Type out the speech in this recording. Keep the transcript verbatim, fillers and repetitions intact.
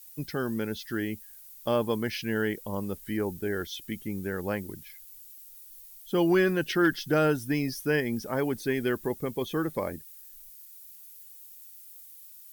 long-term ministry of a missionary on the field there, speaking their language. So when the church does these things, I would say they're Pro Pimpo certified.